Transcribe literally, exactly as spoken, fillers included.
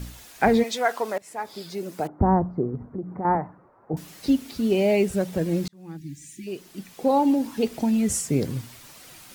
A gente vai começar pedindo para a Tati explicar o que, que é exatamente um A V C e como reconhecê-lo.